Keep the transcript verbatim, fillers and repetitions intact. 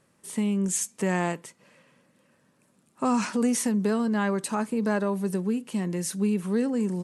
things that oh, Lisa and Bill and I were talking about over the weekend is we've really